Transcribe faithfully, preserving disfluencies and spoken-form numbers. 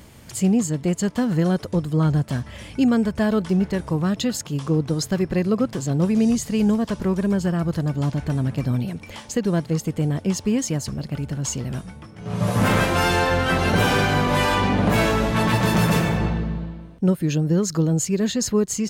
Цени за децата велат од владата. И мандатарот Димитар Ковачевски го достави предлогот за нови министри и новата програма за работа на владата на Македонија. Следуваат вестите на Ес Би Ес, јас сум Маргарита Василева. Нов Южен Велс го лансираше својот